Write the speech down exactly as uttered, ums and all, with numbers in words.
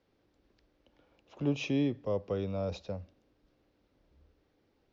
включи папа и настя